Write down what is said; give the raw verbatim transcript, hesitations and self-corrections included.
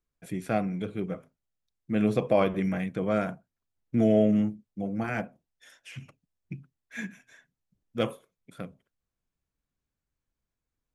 ซีซั่นก็คือแบบไม่รู้สปอยดีไหมแต่ว่างงงงมากแล้วครับ